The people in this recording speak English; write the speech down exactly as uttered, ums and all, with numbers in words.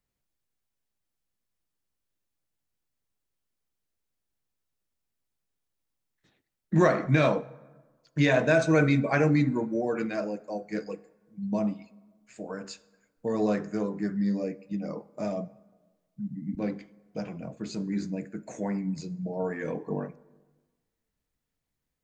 Right. No. Yeah, that's what I mean. I don't mean reward in that like I'll get like money for it, or like they'll give me like, you know, um, like I don't know, for some reason like the coins in Mario or